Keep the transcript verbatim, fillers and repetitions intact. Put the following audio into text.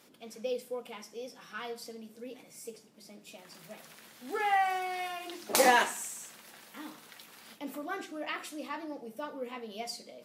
And today's forecast is a high of seventy-three and a sixty percent chance of rain. Rain! Yes! Ow. And for lunch, we're actually having what we thought we were having yesterday.